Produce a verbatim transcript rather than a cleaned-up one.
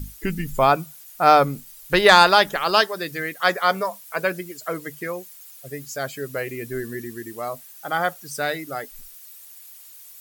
Could be fun. Um, but yeah, I like it. I like what they're doing. I, I'm not, I don't think it's overkill. I think Sasha and Bayley are doing really, really well. And I have to say, like,